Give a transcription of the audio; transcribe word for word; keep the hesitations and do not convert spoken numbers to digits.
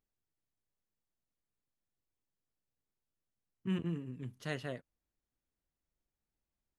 อืมอืมอืมอืมใช่ใช่